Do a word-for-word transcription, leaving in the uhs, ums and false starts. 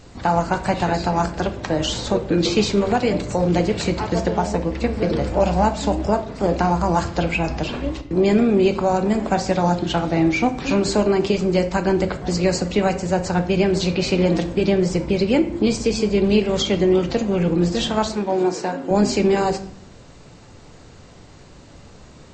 Далаға қайта-қайта лақтырып, соттың шешімі бар, енді қолымда деп сөйтіп бізді баса көктеп, енді ұрғылап, соққылап, далаға лақтырып жатыр. Менің екі баламмен квартира алатын жағдайым жоқ. Жұмыс орнынан кезінде Тагандеков бізге осы приватизацияға береміз, жекешелендіріп береміз деп берген. Не істесе де мейлі осы жерден өлтіріп, өлігімізді шығарсын болмаса. он семья